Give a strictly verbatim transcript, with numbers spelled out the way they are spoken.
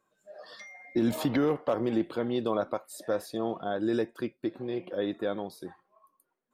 Il figure parmi les premiers dont la participation à l'Electric Picnic a été annoncée.